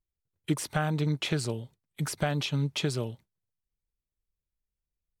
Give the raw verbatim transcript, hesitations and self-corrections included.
Expanding chisel, expansion chisel.